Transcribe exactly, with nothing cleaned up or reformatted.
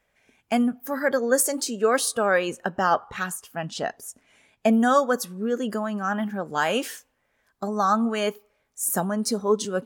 and for her to listen to your stories about past friendships and know what's really going on in her life, along with someone to hold you accountable